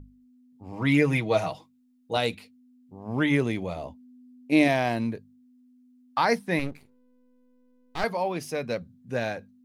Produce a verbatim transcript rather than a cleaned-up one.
really well, like really well. And I think I've always said that, that